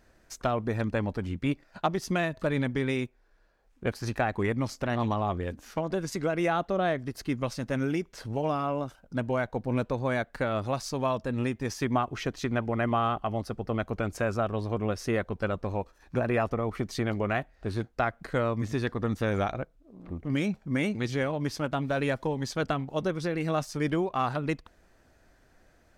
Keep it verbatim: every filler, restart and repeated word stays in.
stal během té MotoGP, aby jsme tady nebyli, jak se říká, jako jednostranná malá věc. Pamatujete si Gladiátora, jak vždycky vlastně ten lid volal, nebo jako podle toho, jak hlasoval ten lid, jestli má ušetřit nebo nemá, a on se potom jako ten Cezar rozhodl, jestli jako teda toho Gladiátora ušetří nebo ne. Takže tak... Myslíš jako ten Cezar? My? My? My, že jo? My jsme tam dali jako, my jsme tam otevřeli hlas lidu a lid